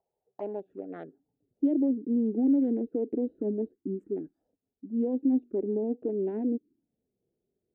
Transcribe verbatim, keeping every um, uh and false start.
emocional. Siervos, ninguno de nosotros somos islas. Dios nos formó con la